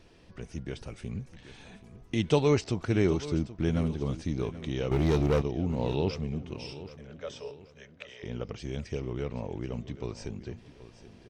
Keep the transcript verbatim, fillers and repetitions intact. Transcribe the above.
principio hasta el fin. Y todo esto creo, estoy plenamente convencido, que habría durado uno o dos minutos en el caso de que en la presidencia del gobierno hubiera un tipo decente